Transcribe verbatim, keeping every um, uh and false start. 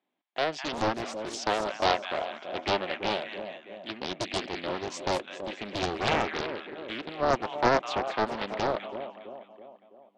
As you notice the silent background again and again, you may begin to notice that you can be aware of it even while the thoughts are coming and going.